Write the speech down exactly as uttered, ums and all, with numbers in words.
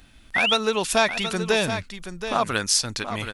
I have a little fact even then. Providence sent it me.